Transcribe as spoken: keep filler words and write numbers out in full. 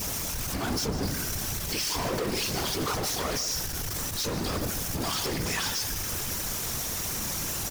Meinst du, die Frage nicht nach dem Kaufpreis, sondern nach dem Wert?